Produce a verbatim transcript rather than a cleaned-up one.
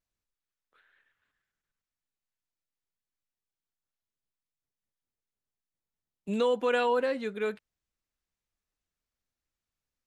No por ahora, yo creo